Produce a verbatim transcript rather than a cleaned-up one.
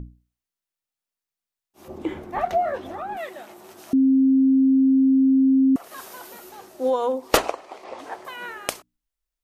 Edward, run! Whoa.